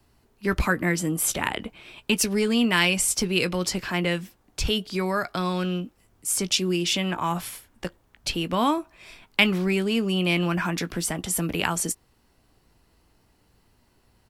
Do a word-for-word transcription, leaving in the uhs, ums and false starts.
your partner's instead. It's really nice to be able to kind of take your own situation off the table and really lean in one hundred percent to somebody else's.